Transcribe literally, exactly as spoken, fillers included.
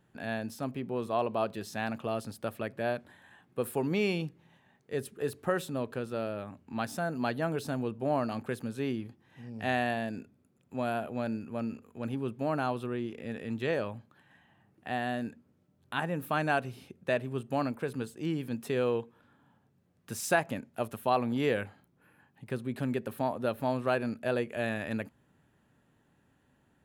And some people it's all about just Santa Claus and stuff like that. But for me, it's it's personal because uh, my son, my younger son, was born on Christmas Eve, mm. and when when when when he was born, I was already in, in jail, and I didn't find out he, that he was born on Christmas Eve until the second of the following year, because we couldn't get the phone the phones right in L A uh, in the